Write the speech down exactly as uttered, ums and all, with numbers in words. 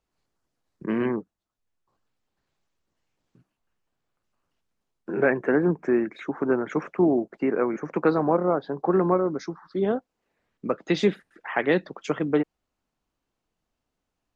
مم. لا انت لازم ت- تشوفه ده، انا شفته كتير قوي، شفته كذا مرة عشان كل مرة بشوفه فيها بكتشف حاجات ما كنتش واخد بالي.